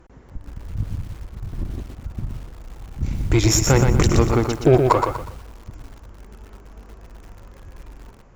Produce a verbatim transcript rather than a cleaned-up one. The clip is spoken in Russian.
Перестань предлагать око.